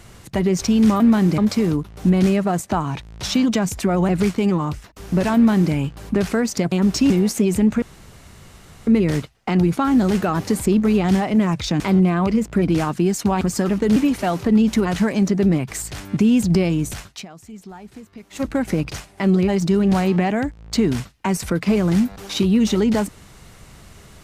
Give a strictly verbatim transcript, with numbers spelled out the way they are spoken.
That is team on Monday too. Many of us thought she'll just throw everything off, but on Monday, the first M T new season pre premiered, and we finally got to see Brianna in action. And now it is pretty obvious why episode of the T V felt the need to add her into the mix. These days, Chelsea's life is picture perfect, and Leah is doing way better, too. As for Kaylin, she usually does